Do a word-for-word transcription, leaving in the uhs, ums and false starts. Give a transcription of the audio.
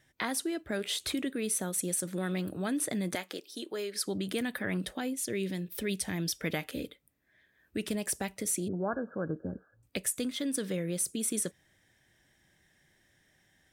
As we approach two degrees Celsius of warming once in a decade, heat waves will begin occurring twice or even three times per decade. We can expect to see water shortages, extinctions of various species of